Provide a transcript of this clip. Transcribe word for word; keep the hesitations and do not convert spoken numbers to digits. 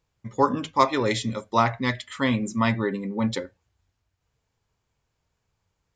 Important population of black-necked cranes migrating in winter.